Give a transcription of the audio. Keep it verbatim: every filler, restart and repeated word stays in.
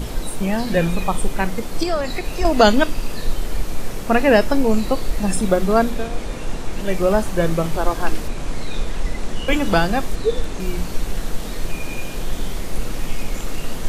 ya, dan pasukan kecil yang kecil banget mereka datang untuk ngasih bantuan ke Legolas dan bangsa Rohan. Gue inget banget di